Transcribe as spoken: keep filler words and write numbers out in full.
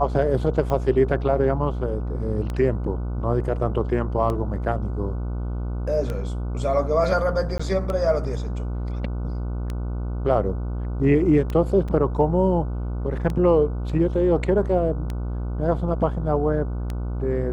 O sea, eso te facilita, claro, digamos, eh, el tiempo, no dedicar tanto tiempo a algo mecánico. Eso es. O sea, lo que vas a repetir siempre ya lo tienes hecho. Claro. Y, y entonces, pero ¿cómo, por ejemplo, si yo te digo, quiero que me hagas una página web de,